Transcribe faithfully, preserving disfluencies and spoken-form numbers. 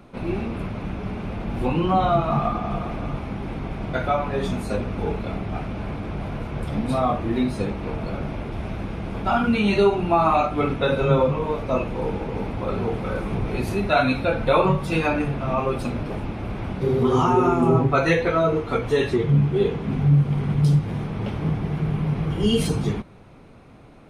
ఉన్న అకామిడేషన్ సరిపోక, ఉన్న బిల్డింగ్ సరిపోక, దాన్ని ఏదో మా అటువంటి పెద్దలు ఎవరు తలకు పది రూపాయలు వేసి దాన్ని ఇంకా డెవలప్ చేయాలి అనే ఆలోచనతో పది ఎకరాలు కబ్జా చేయడం ఈ సబ్జెక్ట్